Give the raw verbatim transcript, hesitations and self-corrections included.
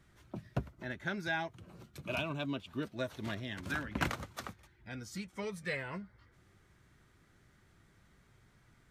and it comes out, but I don't have much grip left in my hand. There we go. And the seat folds down.